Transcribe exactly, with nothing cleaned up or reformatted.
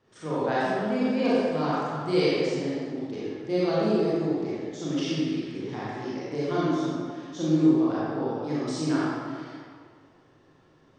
fråga. För det är helt klart att det är president Putin. Det är Vladimir Putin som är skyldig till det här kriget. Det är han som, som nu håller på genom sina